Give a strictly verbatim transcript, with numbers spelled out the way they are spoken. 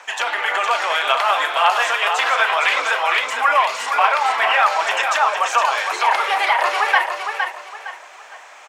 Yo que pico loco en la radio, ¿vale? Soy el chico de Molins, de Molins Mulón. Varón me llamo, Titi Chamo, soy.